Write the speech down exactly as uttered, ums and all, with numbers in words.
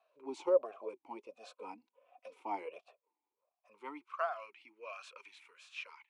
It was Herbert who had pointed this gun and fired it, and very proud he was of his first shot.